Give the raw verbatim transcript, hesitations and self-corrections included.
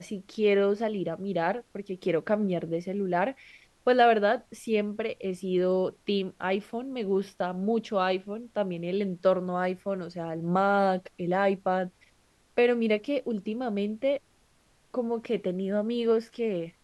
si quiero salir a mirar porque quiero cambiar de celular, pues la verdad siempre he sido team iPhone, me gusta mucho iPhone, también el entorno iPhone, o sea, el Mac, el iPad, pero mira que últimamente como que he tenido amigos que